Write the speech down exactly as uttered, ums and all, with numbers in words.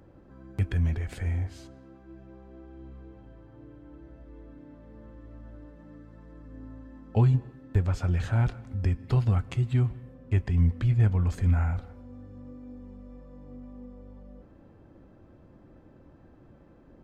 que te mereces. Hoy te vas a alejar de todo aquello que te impide evolucionar.